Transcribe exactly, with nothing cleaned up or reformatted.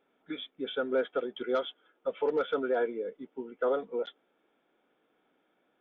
i assemblees territorials en forma assembleària i publicaven les